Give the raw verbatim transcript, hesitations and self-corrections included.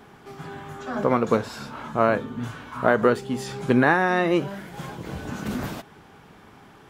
Tómalo pues. Alright. Alright, broskies. Good night.